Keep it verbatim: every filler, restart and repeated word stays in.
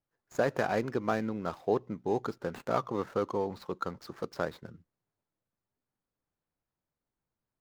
Seit der Eingemeindung nach Rothenburg ist ein starker Bevölkerungsrückgang zu verzeichnen.